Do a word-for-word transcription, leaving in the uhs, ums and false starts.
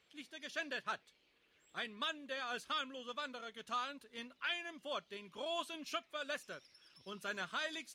Pflichten geschändet hat. Ein Mann, der als harmlose Wanderer getarnt in einem Fort den großen Schöpfer lästert und seine heiligsten